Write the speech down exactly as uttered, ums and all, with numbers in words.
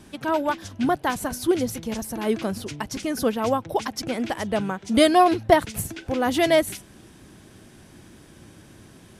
kawowa matasa su ne suke rasa rayukansu a cikin sojawa ko a cikin 'yan ta'addan ma d'énormes pertes pour la jeunesse.